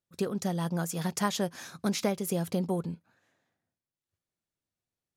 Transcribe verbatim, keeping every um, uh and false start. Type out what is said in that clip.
die Unterlagen aus ihrer Tasche und stellte sie auf den Boden.